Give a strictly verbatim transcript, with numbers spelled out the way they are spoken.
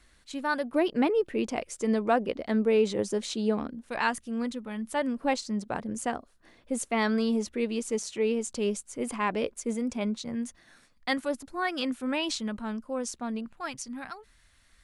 She found a great many pretexts in the rugged embrasures of Chillon for asking Winterbourne sudden questions about himself, his family, his previous history, his tastes, his habits, his intentions, and for supplying information upon corresponding points in her own.